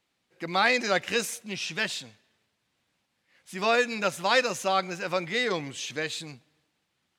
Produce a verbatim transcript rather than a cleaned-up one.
Gemeinde der Christen schwächen. Sie wollten das Weitersagen des Evangeliums schwächen.